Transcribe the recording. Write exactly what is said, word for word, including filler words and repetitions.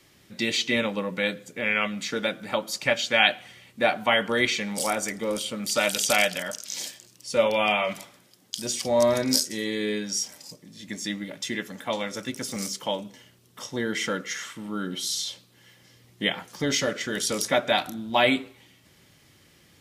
dished in a little bit, and I'm sure that helps catch that that vibration as it goes from side to side there. So um, this one is, as you can see, we got two different colors. I think this one is called Clear Chartreuse. Yeah, Clear Chartreuse. So it's got that light